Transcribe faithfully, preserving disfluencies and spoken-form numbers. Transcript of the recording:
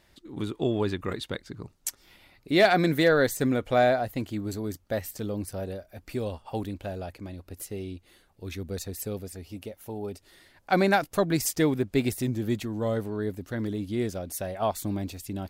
was always a great spectacle. Yeah, I mean, Vieira, a similar player. I think he was always best alongside a, a pure holding player like Emmanuel Petit or Gilberto Silva, so he'd get forward. I mean, that's probably still the biggest individual rivalry of the Premier League years, I'd say. Arsenal, Manchester United.